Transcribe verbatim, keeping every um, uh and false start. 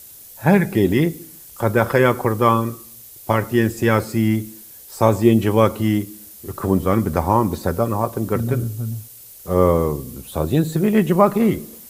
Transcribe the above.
Her geli qedexeya Kurdan, partiyên siyasî, saziyên civakî, kıvunzanın bi dehan, bi sedan hatin girtin. Saziyên sivîlê civakî.